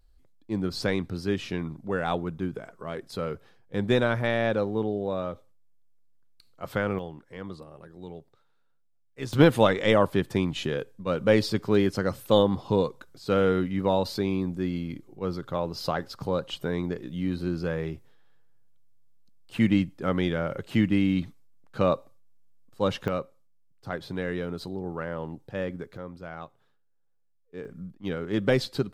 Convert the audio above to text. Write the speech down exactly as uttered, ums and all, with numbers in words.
in the same position where I would do that, right? So, and then I had a little, uh, I found it on Amazon, like a little, it's meant for like A R fifteen shit, but basically it's like a thumb hook. So you've all seen the, what is it called? The Sykes clutch thing that uses a Q D, I mean, a, a Q D cup, flush cup type scenario, and it's a little round peg that comes out. It, you know, it basically to the